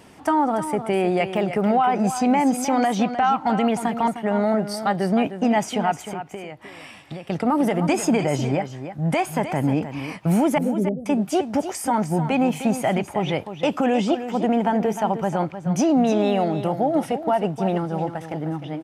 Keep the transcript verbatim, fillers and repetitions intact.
C'était il y a quelques mois, ici même, si on n'agit pas, en deux mille cinquante, le monde sera devenu inassurable. C'était il y a quelques mois, vous avez décidé d'agir. Dès cette année, vous avez versé dix pour cent de vos bénéfices à des projets écologiques. Pour deux mille vingt-deux, ça représente dix millions d'euros. On fait quoi avec dix millions d'euros, Pascal Demurger ?